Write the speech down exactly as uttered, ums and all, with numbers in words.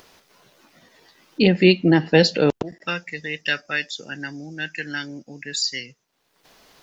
Ihr Weg nach Westeuropa gerät dabei zu einer monatelangen Odyssee.